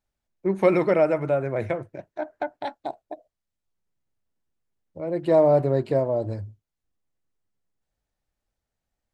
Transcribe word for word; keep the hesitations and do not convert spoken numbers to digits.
तू फलों का राजा बता दे भाई अब। अरे क्या बात है भाई, क्या बात है।